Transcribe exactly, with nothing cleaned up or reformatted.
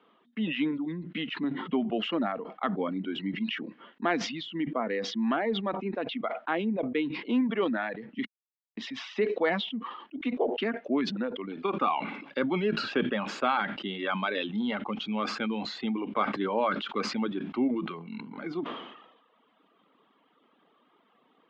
pedindo o impeachment do Bolsonaro, agora em dois mil e vinte e um. Mas isso me parece mais uma tentativa, ainda bem embrionária, de esse sequestro do que qualquer coisa, né, Toledo? Total. É bonito você pensar que a amarelinha continua sendo um símbolo patriótico acima de tudo, mas o